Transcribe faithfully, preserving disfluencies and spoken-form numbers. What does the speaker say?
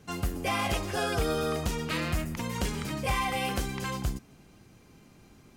Daddy Cool.